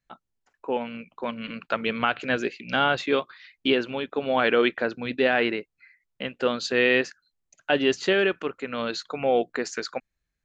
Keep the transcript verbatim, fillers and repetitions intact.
con, con también máquinas de gimnasio y es muy como aeróbica, es muy de aire. Entonces, allí es chévere porque no es como que estés